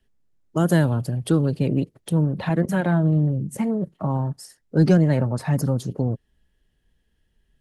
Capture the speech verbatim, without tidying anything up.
맞아요, 맞아요. 좀 이렇게 위, 좀 다른 사람 생, 어, 의견이나 이런 거 잘 들어주고,